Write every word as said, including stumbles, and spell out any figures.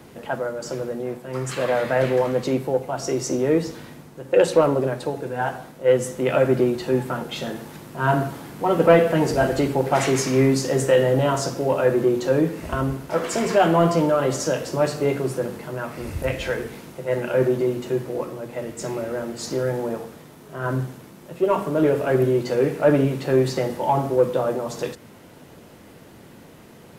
cover over some of the new things that are available on the G four plus E C Us. The first one we're going to talk about is the O B D two function. Um, one of the great things about the G four plus E C Us is that they now support O B D two. Um, since about nineteen ninety-six, most vehicles that have come out from the factory have had an O B D two port located somewhere around the steering wheel. Um, if you're not familiar with O B D two, O B D two stands for Onboard Diagnostics